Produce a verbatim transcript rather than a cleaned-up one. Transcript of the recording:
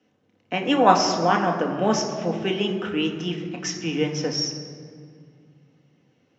And it was one of the most fulfilling creative experiences.